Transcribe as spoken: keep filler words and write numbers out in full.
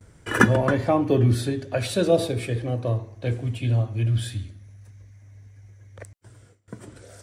No a nechám to dusit, až se zase všechna ta tekutina vydusí.